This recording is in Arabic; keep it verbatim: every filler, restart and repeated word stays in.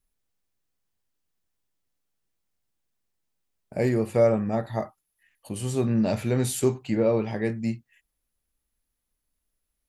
ايوه فعلا معاك حق، خصوصا افلام السبكي بقى والحاجات دي.